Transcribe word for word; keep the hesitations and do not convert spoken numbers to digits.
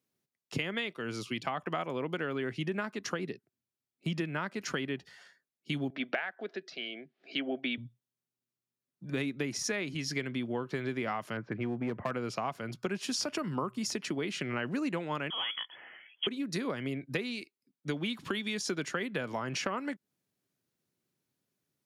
Cam Akers, as we talked about a little bit earlier, he did not get traded. He did not get traded. He will be back with the team. He will be, they they say he's going to be worked into the offense and he will be a part of this offense, but it's just such a murky situation. And I really don't want to, what do you do? I mean, they, the week previous to the trade deadline, Sean Mc